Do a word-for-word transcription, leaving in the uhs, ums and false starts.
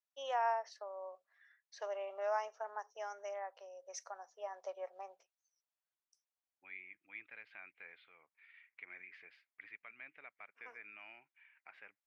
días o sobre nueva información de la que desconocía anteriormente. Muy, muy interesante eso que me dices. Principalmente la parte de no hacer